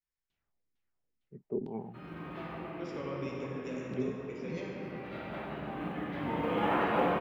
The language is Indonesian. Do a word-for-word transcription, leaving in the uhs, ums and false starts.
Itu. Terus kalau di Jogja itu biasanya